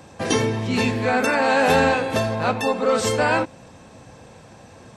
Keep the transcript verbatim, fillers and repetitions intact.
Κι η χαρά από μπροστά